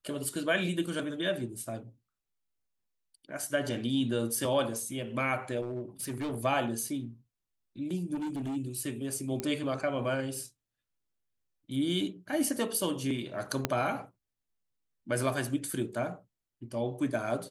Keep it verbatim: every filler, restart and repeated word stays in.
que é uma das coisas mais lindas que eu já vi na minha vida, sabe? A cidade é linda, você olha assim, é mata, é o- você vê o vale assim, lindo, lindo, lindo. Você vê assim, montanha que não acaba mais. E aí você tem a opção de acampar, mas ela faz muito frio, tá? Então, cuidado.